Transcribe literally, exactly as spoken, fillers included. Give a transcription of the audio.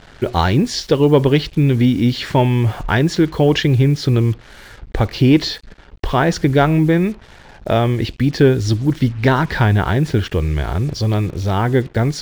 eins darüber berichten, wie ich vom Einzelcoaching hin zu einem Paketpreis gegangen bin. Ähm, ich biete so gut wie gar keine Einzelstunden mehr an, sondern sage ganz